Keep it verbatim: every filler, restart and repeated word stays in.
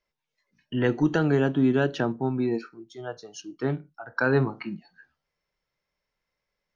Lekutan geratu dira txanpon bidez funtzionatzen zuten arkade makinak.